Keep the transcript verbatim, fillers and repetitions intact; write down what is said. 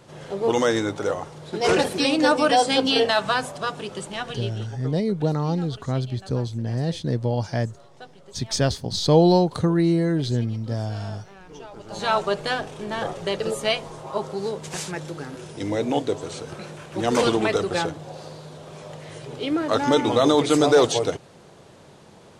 Промени не трябва. Предстои ново решение на вас. Това притеснява ли ви? And they went on as Crosby, Stills, Nash, and they've all had successful solo careers and uh, жалбата на ДПС около Ахмед Доган. Има едно ДПС. Няма друго ДПС. Ахмед Доган е от земеделците.